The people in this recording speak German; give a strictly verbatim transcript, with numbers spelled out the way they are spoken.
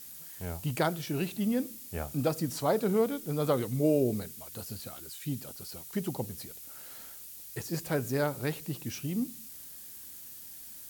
Ja. Gigantische Richtlinien. Ja. Und das ist die zweite Hürde. Und dann sage ich, Moment mal, das ist ja alles viel, das ist ja viel zu kompliziert. Es ist halt sehr rechtlich geschrieben.